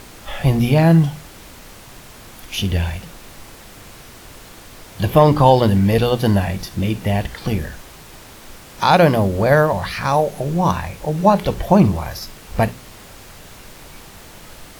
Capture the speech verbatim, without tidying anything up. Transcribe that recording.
In the end, she died. The phone call in the middle of the night made that clear. I don't know where or how or why or what the point was, but